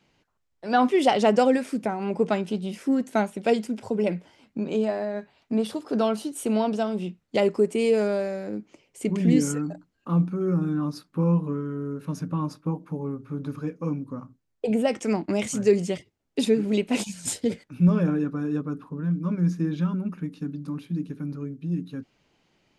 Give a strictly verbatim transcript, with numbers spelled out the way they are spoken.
Mais en plus, j'a- j'adore le foot, hein. Mon copain, il fait du foot. Enfin, c'est pas du tout le problème. Mais, euh, mais je trouve que dans le sud, c'est moins bien vu. Il y a le côté, euh, c'est Oui, plus. euh, un peu un, un sport, euh, enfin, c'est pas un sport pour, euh, pour de vrais hommes, quoi. Exactement. Merci Ouais. de le dire. Je voulais pas le dire. Non, il n'y a, y a pas, y a pas de problème. Non, mais c'est, j'ai un oncle qui habite dans le sud et qui est fan de rugby et qui a